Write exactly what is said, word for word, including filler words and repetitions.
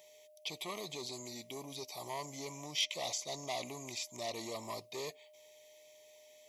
چطور اجازه میدی دو روز تمام یه موش که اصلا معلوم نیست نره یا ماده